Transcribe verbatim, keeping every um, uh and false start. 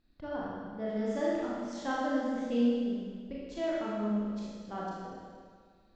Toil, the result of the struggle is the same thing, picture or no picture, logical.